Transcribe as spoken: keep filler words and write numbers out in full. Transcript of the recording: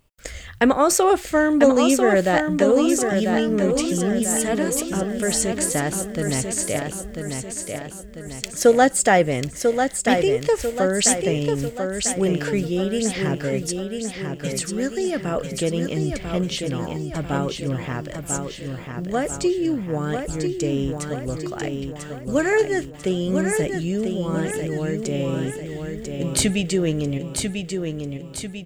I'm also a firm believer a that firm those believer evening that routines set us up for success the next day. The next day. The next. So let's dive in. So let's dive in. I think the in. first so thing, the first when creating habits, it's really about it's getting really intentional, about, getting about your habits. About your habits. What do you want what your day want to look like? What are the things that you want your day to be doing in your to be doing in your to be